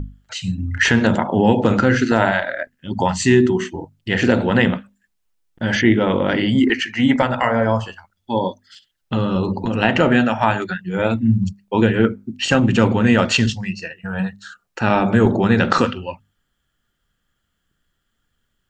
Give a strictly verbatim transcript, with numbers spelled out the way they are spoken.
挺深的吧。我本科是在呃广西读书，也是在国内嘛，呃，是一个一是一般的二幺幺学校。然后，呃，我来这边的话，就感觉，嗯，我感觉相比较国内要轻松一些，因为它没有国内的课多。